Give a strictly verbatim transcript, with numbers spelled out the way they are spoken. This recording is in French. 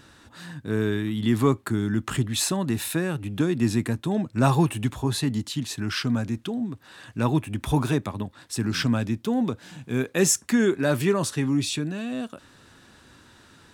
Euh, il évoque euh, le prix du sang, des fers, du deuil, des hécatombes. La route du procès, dit-il, c'est le chemin des tombes. La route du progrès, pardon, c'est le chemin des tombes. Euh, est-ce que la violence révolutionnaire